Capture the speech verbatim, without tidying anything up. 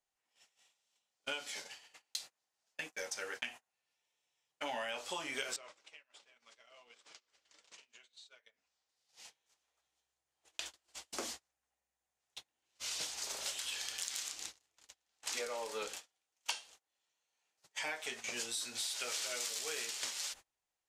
Okay. I think that's everything. Don't worry, I'll pull you guys off the camera stand like I always do in just a second. Get all the packages and stuff out of the way.